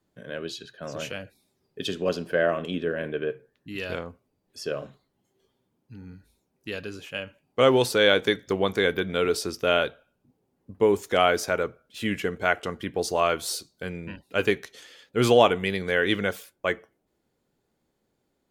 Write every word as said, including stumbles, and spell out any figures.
And it was just kind of like, a shame. It just wasn't fair on either end of it. Yeah. yeah. So. Mm. Yeah, it is a shame. But I will say, I think the one thing I did notice is that both guys had a huge impact on people's lives. And mm. I think there's a lot of meaning there, even if like